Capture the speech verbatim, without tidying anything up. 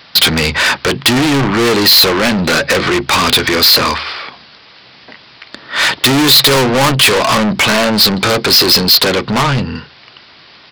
to me, but do you really surrender every part of yourself? Do you still want your own plans and purposes instead of mine?